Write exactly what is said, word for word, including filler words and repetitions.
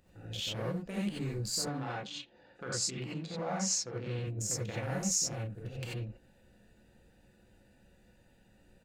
the show. Thank you so much for speaking to us, for being so generous, and for taking